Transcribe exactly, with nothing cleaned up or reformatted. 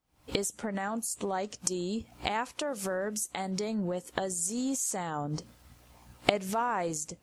is pronounced like D after verbs ending with a Z sound. Advised